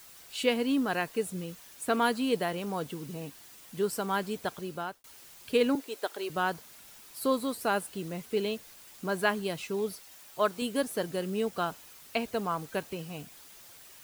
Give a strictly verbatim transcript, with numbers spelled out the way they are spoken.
शहरी मराकज़ में समाजी इदारे मौजूद हैं जो समाजी तक़रीबात, खेलों की तक़रीबात, सोज़ो साज़ की महफ़िलें, मज़ाहिया शोज़ और दीगर सरगर्मियों का एहतमाम करते हैं।